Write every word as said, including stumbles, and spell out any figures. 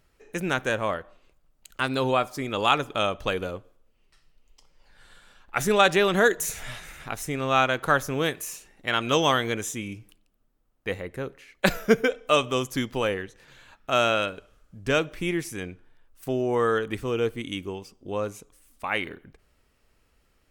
It's not that hard. I know who I've seen a lot of uh, play, though. I've seen a lot of Jalen Hurts. I've seen a lot of Carson Wentz. And I'm no longer going to see the head coach of those two players. Uh, Doug Peterson for the Philadelphia Eagles was fired.